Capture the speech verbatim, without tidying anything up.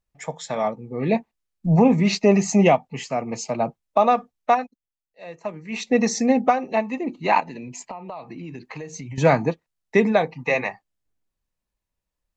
çok severdim böyle. Bunu vişnelisini yapmışlar mesela. Bana ben e, tabii vişnelisini ben yani dedim ki ya dedim standardı iyidir, klasiği güzeldir. Dediler ki dene.